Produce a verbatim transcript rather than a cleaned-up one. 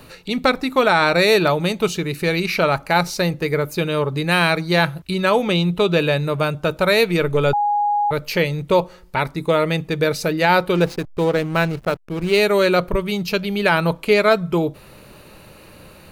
In particolare l'aumento si riferisce alla cassa integrazione ordinaria, in aumento del novantatré virgola due per cento, particolarmente bersagliato il settore manifatturiero e la provincia di Milano che raddoppia